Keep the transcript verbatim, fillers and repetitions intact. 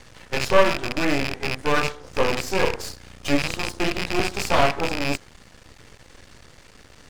and started to read in verse thirty-six. Jesus was speaking to his disciples, and he was